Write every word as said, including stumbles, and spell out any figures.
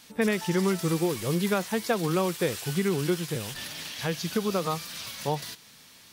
팬에 기름을 두르고 연기가 살짝 올라올 때 고기를 올려주세요. 잘 지켜보다가 어?